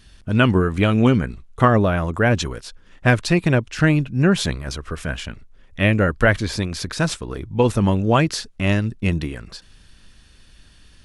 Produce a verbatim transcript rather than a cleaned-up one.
A number of young women, Carlisle graduates, have taken up trained nursing as a profession and are practicing successfully both among whites and Indians.